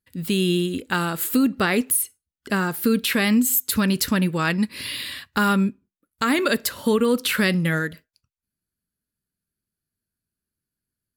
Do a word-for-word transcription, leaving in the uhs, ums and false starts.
the uh, Food Bites, uh, Food Trends twenty twenty-one. Um, I'm a total trend nerd.